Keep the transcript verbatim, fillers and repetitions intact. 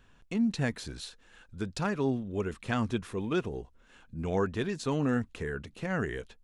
In Texas, the title would have counted for little, nor did its owner care to carry it.